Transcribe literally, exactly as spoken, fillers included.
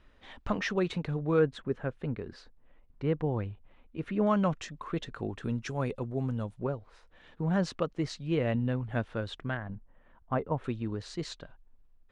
punctuating her words with her fingers. "Dear boy, if you are not too critical to enjoy a woman of wealth, who has but this year known her first man, I offer you a sister."